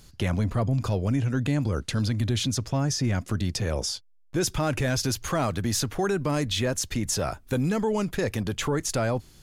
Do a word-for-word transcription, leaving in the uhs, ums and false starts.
Gambling problem? Call one eight hundred gambler. Terms and conditions apply. See app for details. This podcast is proud to be supported by Jets Pizza, the number one pick in Detroit-style.